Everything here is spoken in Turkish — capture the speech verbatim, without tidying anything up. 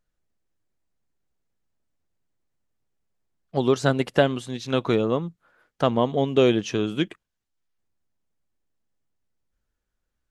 Olur, sendeki termosun içine koyalım. Tamam, onu da öyle çözdük.